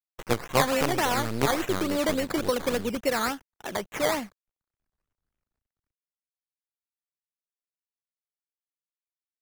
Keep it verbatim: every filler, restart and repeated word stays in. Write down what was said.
என்னடா அழுக்கு துணியோட நீச்சல் குளத்துல குதிக்கிறான். அடச்சே,